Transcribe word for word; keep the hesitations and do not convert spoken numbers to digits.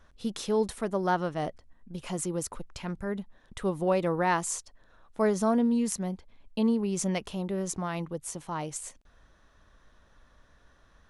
He killed for the love of it, because he was quick-tempered, to avoid arrest. For his own amusement, any reason that came to his mind would suffice.